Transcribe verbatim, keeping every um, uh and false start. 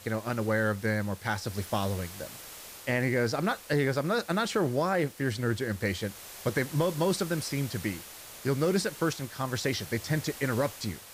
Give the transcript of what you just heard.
you know, unaware of them or passively following them. And he goes, I'm not, he goes, I'm not, I'm not sure why fierce nerds are impatient, but they, mo most of them seem to be. You'll notice at first in conversation, they tend to interrupt you.